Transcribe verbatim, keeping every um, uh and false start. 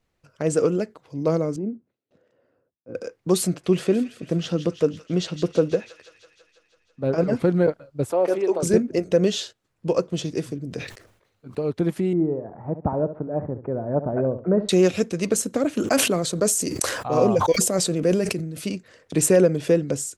عايز اقول لك والله العظيم. بص انت طول فيلم انت مش هتبطل مش هتبطل ضحك. ب- انا وفيلم بس هو كاد في، انت قلت اجزم لي، انت مش بقك مش هيتقفل من الضحك. انت قلت لي في حته عياط في الاخر كده، عياط عياط. ماشي، هي الحته دي بس انت عارف القفله عشان بس. وهقول اه. لك هو بس عشان يبين لك ان في رساله من الفيلم بس.